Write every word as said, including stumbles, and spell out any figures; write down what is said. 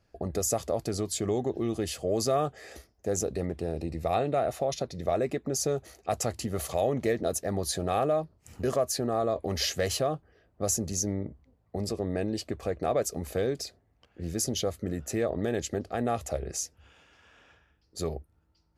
Und das sagt auch der Soziologe Ulrich Rosa, der, der mit der, der die Wahlen da erforscht hat, die, die Wahlergebnisse. Attraktive Frauen gelten als emotionaler, irrationaler und schwächer, was in diesem unserem männlich geprägten Arbeitsumfeld wie Wissenschaft, Militär und Management ein Nachteil ist. So.